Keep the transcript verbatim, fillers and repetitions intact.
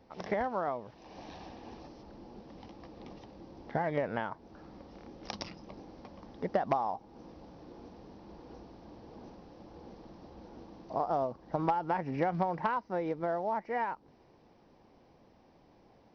Camera over. Try to get it now. Get that ball. Uh-oh. Somebody's about to jump on top of you. Better watch out.